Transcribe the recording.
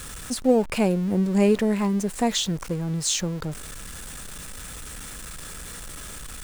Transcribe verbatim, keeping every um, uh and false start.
Miss Wall came and laid her hands affectionately on his shoulder.